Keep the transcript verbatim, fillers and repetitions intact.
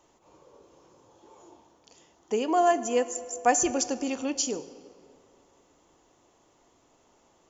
ты молодец спасибо что переключил